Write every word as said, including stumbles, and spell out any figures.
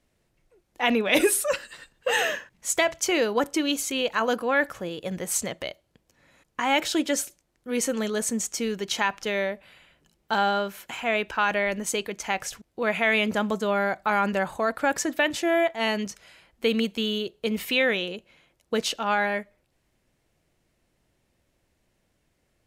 Anyways. Step two, what do we see allegorically in this snippet? I actually just recently listened to the chapter of Harry Potter and the Sacred Text where Harry and Dumbledore are on their Horcrux adventure and they meet the Inferi, which are